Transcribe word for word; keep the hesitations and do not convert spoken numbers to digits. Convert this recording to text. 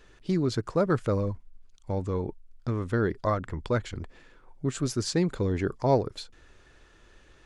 He was a clever fellow, although of a very odd complexion, which was the same color as your olives.